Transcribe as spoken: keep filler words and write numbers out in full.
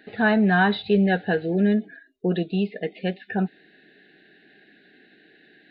Heim nahestehender Personen wurde dies als Hetzkampf